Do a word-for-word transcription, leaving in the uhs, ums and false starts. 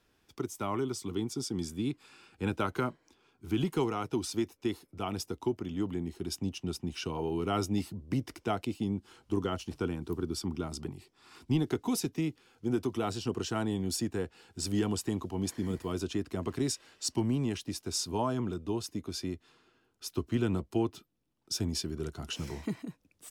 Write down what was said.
predstavljala Slovencem, se mi zdi, ena taka velika vrata v svet teh danes tako priljubljenih resničnostnih šovov, raznih bitk takih in drugačnih talentov, predvsem glasbenih. Nina, kako se ti, vem, da je to klasično vprašanje in vsi te zvijamo s tem, ko pomislimo na tvoje začetke, ampak res spominjaš tiste svoje mladosti, ko si stopila na pot, saj nisi vedela, kakšna bo.